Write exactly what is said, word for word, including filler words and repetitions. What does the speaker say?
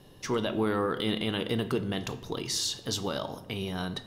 sure that we're in, in, a, in a good mental place as well. And